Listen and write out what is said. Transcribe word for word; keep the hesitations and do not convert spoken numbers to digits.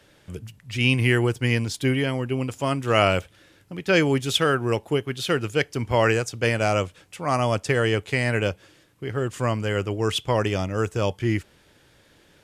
Gene here with me in the studio, and we're doing the fun drive. Let me tell you what we just heard real quick. We just heard The Victim Party. That's a band out of Toronto, Ontario, Canada. We heard from their The Worst Party on Earth L P.